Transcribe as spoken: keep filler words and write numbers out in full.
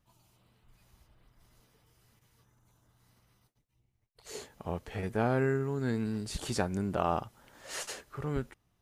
어, 배달로는 시키지 않는다. 그러면